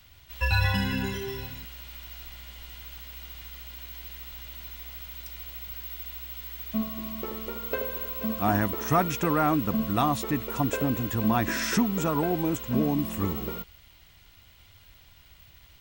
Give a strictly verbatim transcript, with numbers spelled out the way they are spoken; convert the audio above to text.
I have trudged around the blasted continent until my shoes are almost worn through.